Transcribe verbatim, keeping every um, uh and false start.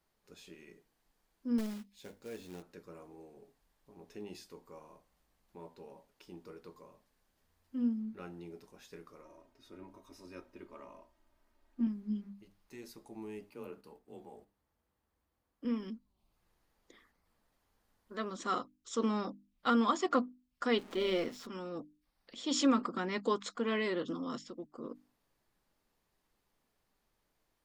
私、うん。社会人になってからもあのテニスとか、まあ、あとは筋トレとかうん。ランニングとかしてるから、でそれも欠かさずやってるから、うん。一定そこも影響あると思うん。うん。でもさ、その、あの、汗かかいて、その、皮脂膜がね、こう作られるのはすごく